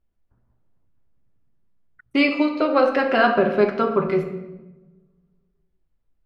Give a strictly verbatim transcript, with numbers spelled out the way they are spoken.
Sí, justo Huesca queda perfecto porque